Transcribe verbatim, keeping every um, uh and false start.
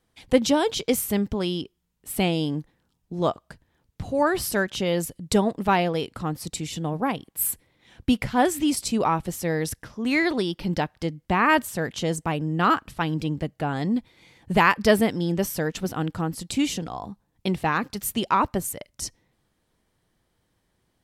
The judge is simply saying, look, poor searches don't violate constitutional rights. Because these two officers clearly conducted bad searches by not finding the gun, that doesn't mean the search was unconstitutional. In fact, it's the opposite.